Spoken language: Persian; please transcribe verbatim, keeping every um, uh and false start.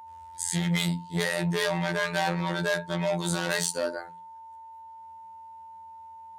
سی بی یه عده اومدن در موردت به ما گزارش دادن.